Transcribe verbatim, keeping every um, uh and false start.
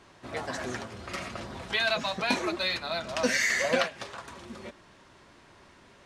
¿Qué estás tú? Piedra, papel, proteína, venga, vale.